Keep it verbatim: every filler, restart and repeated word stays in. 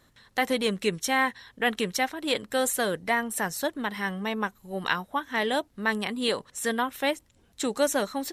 Tại thời điểm kiểm tra, đoàn kiểm tra phát hiện cơ sở đang sản xuất mặt hàng may mặc gồm áo khoác hai lớp mang nhãn hiệu The North Face. Chủ cơ sở không xuất